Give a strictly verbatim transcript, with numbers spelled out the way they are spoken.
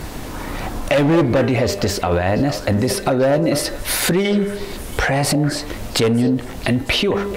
Everybody has this awareness, and this awareness is free, presence, genuine, and pure.